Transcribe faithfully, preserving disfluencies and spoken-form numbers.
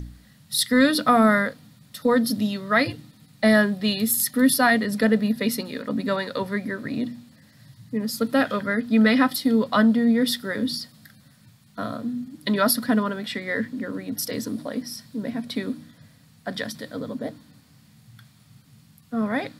Screws are towards the right, and the screw side is going to be facing you. It'll be going over your reed. You're going to slip that over. You may have to undo your screws, um, and you also kind of want to make sure your, your reed stays in place. You may have to adjust it a little bit. Alright,